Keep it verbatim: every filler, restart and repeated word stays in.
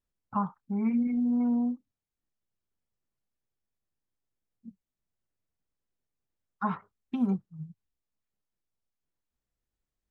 あ、へえ。あ、いいですね。